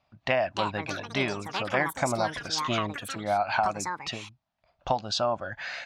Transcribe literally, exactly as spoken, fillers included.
dead. What are they going to do? So they're coming up with a scheme to figure out how to, to pull this over.